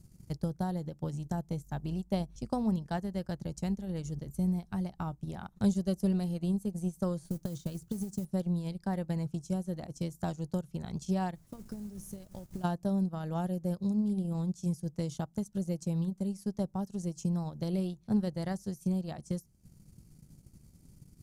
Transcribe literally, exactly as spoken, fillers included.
totale depozitate, stabilite și comunicate de către centrele județene ale APIA. În județul Mehedinți există o sută șaisprezece fermieri care beneficiază de acest ajutor financiar, făcându-se o plată în valoare de un milion cinci sute șaptesprezece mii trei sute patruzeci și nouă de lei în vederea susținerii acestui